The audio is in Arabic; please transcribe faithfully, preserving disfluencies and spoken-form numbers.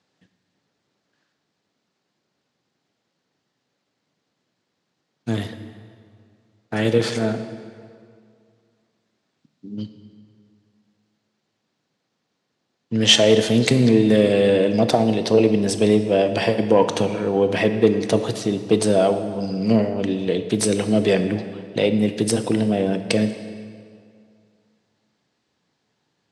أيوة. عارفها. مش عارف، يمكن ال- المطعم الإيطالي بالنسبة لي ب- بحبه أكتر، وبحب طبخة البيتزا أو نوع ال- البيتزا اللي هما بيعملوه، لأن البيتزا كل ما كانت